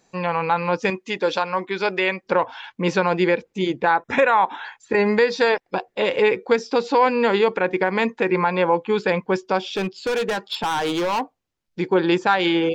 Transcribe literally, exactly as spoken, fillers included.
non hanno sentito, ci hanno chiuso dentro, mi sono divertita, però se invece beh, e- e questo sogno io praticamente rimanevo chiusa in questo ascensore di acciaio, di quelli, sai,